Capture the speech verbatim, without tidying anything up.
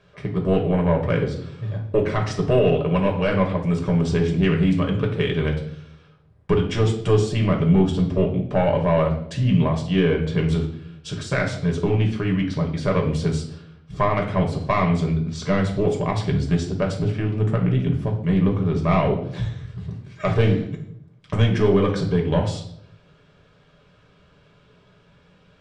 kick the ball to one of our players, yeah. or catch the ball, and we're not we're not having this conversation here, and he's not implicated in it. But it just does seem like the most important part of our team last year in terms of success. And it's only three weeks, like you said, Adam, since fan accounts of fans and Sky Sports were asking, is this the best midfield in the Premier League? And fuck me, look at us now. I think I think Joe Willock's a big loss.